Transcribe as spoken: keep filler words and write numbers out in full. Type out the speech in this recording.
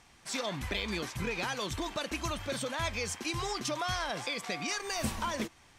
Premios, regalos, compartir con los personajes y mucho más. Este viernes al